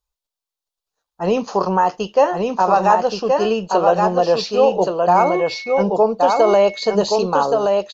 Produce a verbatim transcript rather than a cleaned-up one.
En informàtica, a vegades s'utilitza la numeració octal en comptes de l'hexadecimal.